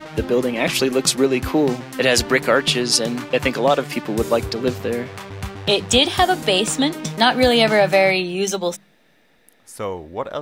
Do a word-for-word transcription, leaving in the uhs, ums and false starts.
The building actually looks really cool. It has brick arches, and I think a lot of people would like to live there. It did have a basement, not really ever a very usable. So what else?